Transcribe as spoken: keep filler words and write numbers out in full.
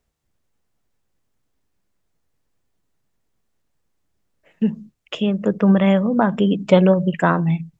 खेल तो तुम रहे हो, बाकी चलो अभी काम है।